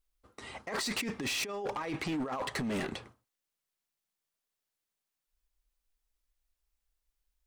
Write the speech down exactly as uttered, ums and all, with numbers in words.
Execute the show I P route command.